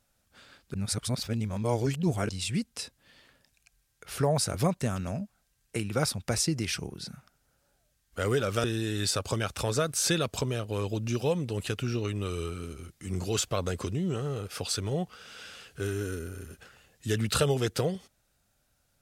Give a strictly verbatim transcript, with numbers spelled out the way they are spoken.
de nos absences faniment mort Rujnour à dix-huit, Florence a vingt et un ans, et il va s'en passer des choses. Ben oui, la et sa première transat, c'est la première route du Rhum, donc il y a toujours une, une grosse part d'inconnu, hein, forcément. Euh, il y a du très mauvais temps.